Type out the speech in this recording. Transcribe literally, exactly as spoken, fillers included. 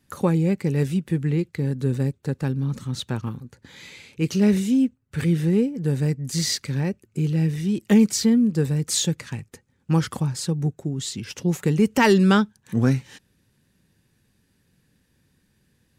croyait que la vie publique devait être totalement transparente et que la vie privée devait être discrète et la vie intime devait être secrète. Moi, je crois à ça beaucoup aussi. Je trouve que l'étalement... Ouais.